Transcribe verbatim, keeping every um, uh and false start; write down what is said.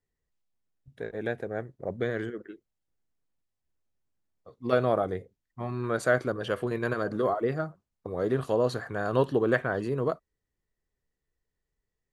لا تمام، ربنا يرزقه بال- الله ينور عليه. هم ساعة لما شافوني ان انا مدلوق عليها، هم قايلين خلاص احنا هنطلب اللي احنا عايزينه بقى.